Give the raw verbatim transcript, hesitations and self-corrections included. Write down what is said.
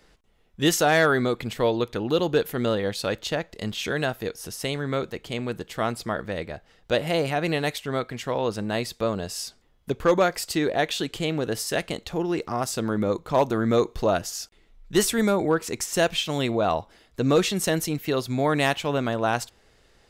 This I R remote control looked a little bit familiar, so I checked, and sure enough, it was the same remote that came with the Tron Smart Vega. But hey, having an extra remote control is a nice bonus. The ProBox two actually came with a second totally awesome remote called the Remote Plus. This remote works exceptionally well. The motion sensing feels more natural than my last.